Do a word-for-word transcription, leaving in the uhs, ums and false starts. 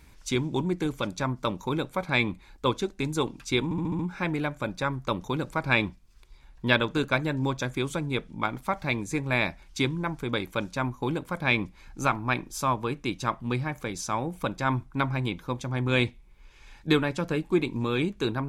chiếm bốn mươi tư phần trăm tổng khối lượng phát hành, tổ chức tín dụng chiếm hai mươi lăm phần trăm tổng khối lượng phát hành. Nhà đầu tư cá nhân mua trái phiếu doanh nghiệp bán phát hành riêng lẻ chiếm năm phẩy bảy phần trăm khối lượng phát hành, giảm mạnh so với tỷ trọng mười hai phẩy sáu phần trăm năm hai nghìn không trăm hai mươi. Điều này cho thấy quy định mới từ năm